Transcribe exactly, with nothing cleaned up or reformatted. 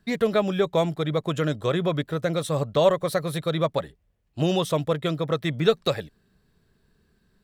କୋଡ଼ିଏ ଟଙ୍କା ମୂଲ୍ୟ କମ୍ କରିବାକୁ ଜଣେ ଗରିବ ବିକ୍ରେତାଙ୍କ ସହ ଦର କଷାକଷି କରିବା ପରେ ମୁଁ ମୋ ସମ୍ପର୍କୀୟଙ୍କ ପ୍ରତି ବିରକ୍ତ ହେଲି।